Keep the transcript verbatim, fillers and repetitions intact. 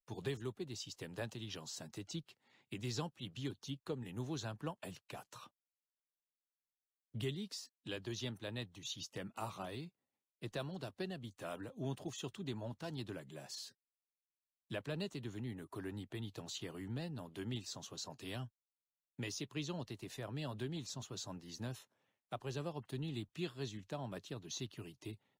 pour développer des systèmes d'intelligence synthétique et des amplis biotiques comme les nouveaux implants L quatre. Gélix, la deuxième planète du système Arae, est un monde à peine habitable où on trouve surtout des montagnes et de la glace. La planète est devenue une colonie pénitentiaire humaine en deux mille cent soixante et un, mais ses prisons ont été fermées en deux mille cent soixante-dix-neuf après avoir obtenu les pires résultats en matière de sécurité